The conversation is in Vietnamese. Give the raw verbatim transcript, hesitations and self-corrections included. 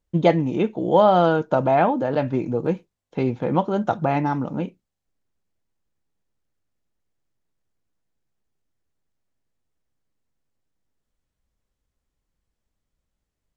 danh nghĩa của ờ, tờ báo để làm việc được ấy thì phải mất đến tận ba năm lận ấy.